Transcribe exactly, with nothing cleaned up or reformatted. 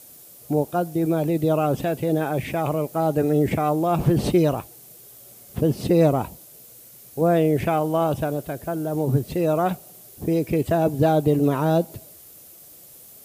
مقدمة لدراستنا الشهر القادم إن شاء الله في السيرة في السيرة وإن شاء الله سنتكلم في السيرة في كتاب زاد المعاد